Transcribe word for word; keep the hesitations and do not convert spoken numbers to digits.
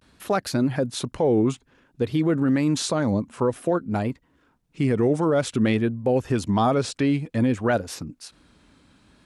Flexen had supposed that he would remain silent for a fortnight. He had overestimated both his modesty and his reticence.